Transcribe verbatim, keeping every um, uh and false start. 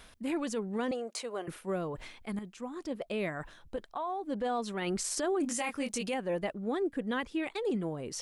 There was a running to and fro, and a draught of air, but all the bells rang so exactly together that one could not hear any noise.